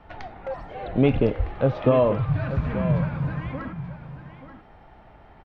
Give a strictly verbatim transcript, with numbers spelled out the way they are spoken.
Make it. Let's go. Let's go.